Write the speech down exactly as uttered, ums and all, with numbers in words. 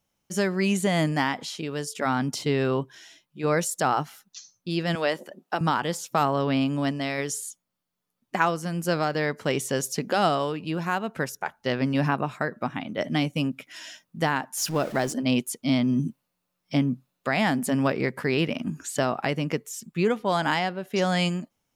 There's a reason that she was drawn to your stuff, even with a modest following, when there's thousands of other places to go. You have a perspective and you have a heart behind it. And I think that's what resonates in in brands and what you're creating. So I think it's beautiful. And I have a feeling